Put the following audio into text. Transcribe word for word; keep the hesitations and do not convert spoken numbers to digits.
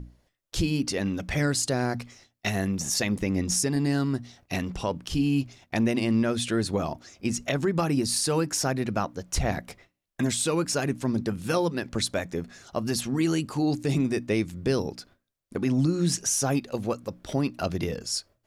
Keat and the pair stack, and same thing in Synonym and PubKey, and then in Nostr as well, is everybody is so excited about the tech, and they're so excited from a development perspective of this really cool thing that they've built, that we lose sight of what the point of it is.